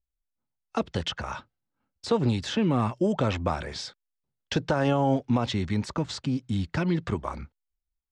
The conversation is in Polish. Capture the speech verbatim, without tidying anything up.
Apteczka. Co w niej trzyma Łukasz Barys? Czytają Maciej Więckowski i Kamil Pruban.